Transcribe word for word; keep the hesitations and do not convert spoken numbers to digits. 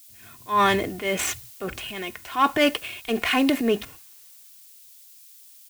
on this botanic topic and kind of make